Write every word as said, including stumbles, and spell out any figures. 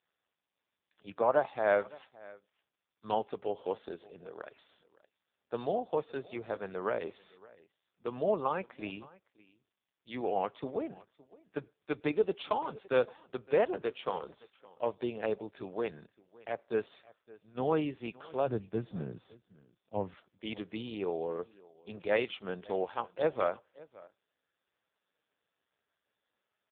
you got to have multiple horses in the race. The more horses you have in the race, the more likely you are to win. The, the bigger the chance, the, the better the chance of being able to win at this noisy, cluttered business of B two B or engagement or however